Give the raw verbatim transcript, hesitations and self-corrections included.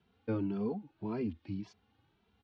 Don't know why this.